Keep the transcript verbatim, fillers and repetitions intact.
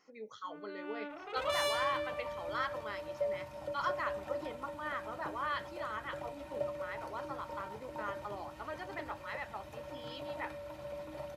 วิวเขาหมดเลยเว้ยแล้วก็แบบว่ามันเป็นเขาลาดลงมาอย่างงี้ใช่ไหมแล้วอากาศมันก็เย็นมากๆแล้วแบบว่าที่ร้านอ่ะเขามีปลูกดอกไม้แบบว่าสลับตามฤดูกาลตลอดแล้วมันก็จะเป็นดอกไม้แบบดอกสีๆมีแบบ